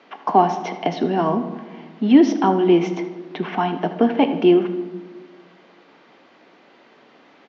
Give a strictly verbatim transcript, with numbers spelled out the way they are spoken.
cost as well, use our list to find a perfect deal